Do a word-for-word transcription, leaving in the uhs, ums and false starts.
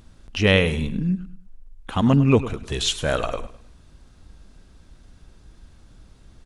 Jane, come and look at this fellow.